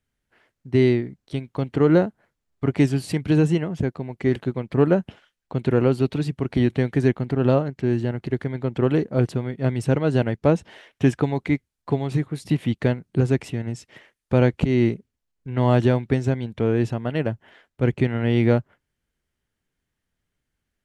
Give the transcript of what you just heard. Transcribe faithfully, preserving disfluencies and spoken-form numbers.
de quien controla, porque eso siempre es así, ¿no? O sea, como que el que controla, controla a los otros y porque yo tengo que ser controlado, entonces ya no quiero que me controle, alzo mi- a mis armas, ya no hay paz. Entonces, como que, ¿cómo se justifican las acciones para que no haya un pensamiento de esa manera? Para que uno no diga,